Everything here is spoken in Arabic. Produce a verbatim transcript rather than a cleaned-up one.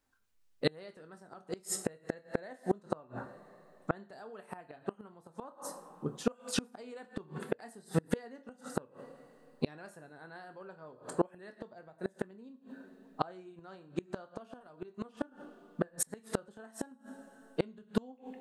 اللي هي تبقى مثلا ار تي اكس تلاتة آلاف وانت طالع. فانت اول حاجه هتروح للمواصفات وتروح تشوف اي لابتوب في اسوس في الفئه دي تروح تختاره. يعني مثلا انا بقول لك اهو روح للابتوب أربعة آلاف وثمانين اي تسعة جيل تلتاشر او جيل اتناشر، بس خليك في تلتاشر احسن، ام دوت اتنين